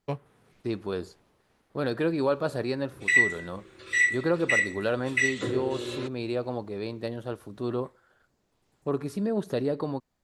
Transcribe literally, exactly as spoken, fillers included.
Sí, pues, bueno, creo que igual pasaría en el futuro, ¿no? Yo creo que particularmente yo sí me iría como que veinte años al futuro, porque sí me gustaría como